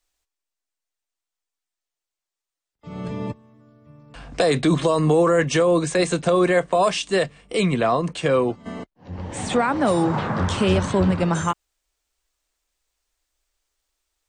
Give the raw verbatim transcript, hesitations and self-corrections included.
Bei dúchlan mór ar jogus é sa tóir ar fáiste, Ingleán Cio. Strano, cé a chónig am a